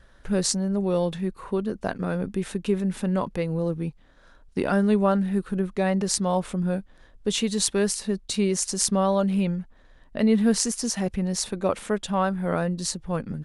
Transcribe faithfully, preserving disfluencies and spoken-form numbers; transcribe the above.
person in the world who could at that moment be forgiven for not being Willoughby, the only one who could have gained a smile from her, but she dispersed her tears to smile on him, and in her sister's happiness forgot for a time her own disappointment.